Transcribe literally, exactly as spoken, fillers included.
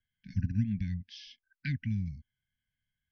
Rombouts Outlaw.